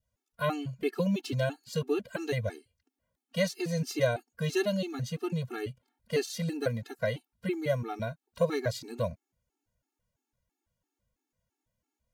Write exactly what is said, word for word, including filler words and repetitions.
आं बेखौ मिथिना जोबोद आन्दायबाय। गेस एजेन्सिआ गैजारोङै मानसिफोरनिफ्राय गेस सिलिन्डारनि थाखाय प्रिमियाम लाना थगायगासिनो दं।